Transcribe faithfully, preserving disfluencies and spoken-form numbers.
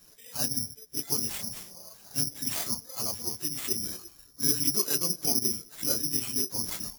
Amis et connaissances, impuissants à la volonté du Seigneur, le rideau est donc tombé sur la vie de Juliette Conscient.